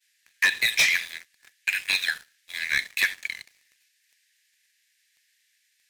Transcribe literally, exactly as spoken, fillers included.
and Incheon, and another on Kimbu.